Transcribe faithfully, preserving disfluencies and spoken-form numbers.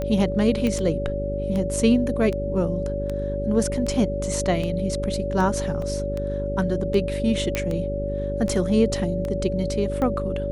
He had made his leap, he had seen the great world, and was content to stay in his pretty glass house, under the big fuchsia tree, until he attained the dignity of froghood.